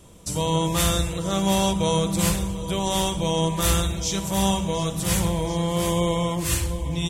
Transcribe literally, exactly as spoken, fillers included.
با من هوا با تو، دعا با من شفا با تو.